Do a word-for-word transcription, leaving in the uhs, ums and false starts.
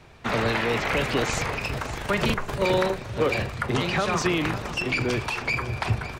It's Chrysalis. twenty all. Look, he comes in in the